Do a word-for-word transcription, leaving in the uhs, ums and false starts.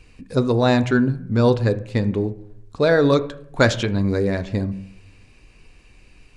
Of the lantern Milt had kindled, Claire looked questioningly at him.